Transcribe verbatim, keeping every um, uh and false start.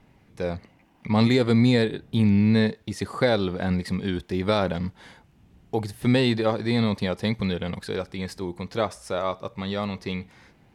Man lever mer inne i sig själv än liksom ute i världen. Och för mig, det är någonting jag har tänkt på nyligen också, att det är en stor kontrast. Så att, att man gör någonting